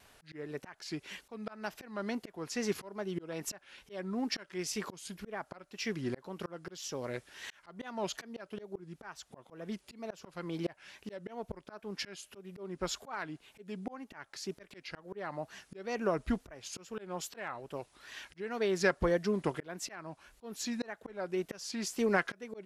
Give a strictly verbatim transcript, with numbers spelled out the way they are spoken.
G L Taxi condanna fermamente qualsiasi forma di violenza e annuncia che si costituirà parte civile contro l'aggressore. Abbiamo scambiato gli auguri di Pasqua con la vittima e la sua famiglia, gli abbiamo portato un cesto di doni pasquali e dei buoni taxi perché ci auguriamo di averlo al più presto sulle nostre auto. Genovese ha poi aggiunto che l'anziano considera quella dei tassisti una categoria